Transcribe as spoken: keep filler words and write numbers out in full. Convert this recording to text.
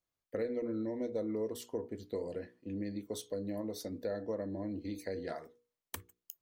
Prendono il nome dal loro scopritore, il medico spagnolo Santiago Ramón y Cajal.